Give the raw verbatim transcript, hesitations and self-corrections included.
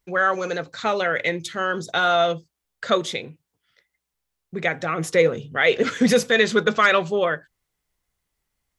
where are women of color in terms of coaching? We got Dawn Staley, right? We just finished with the Final Four.